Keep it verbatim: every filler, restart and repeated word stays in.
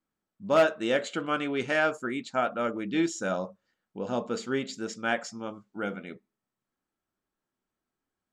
But the extra money we have for each hot dog we do sell will help us reach this maximum revenue.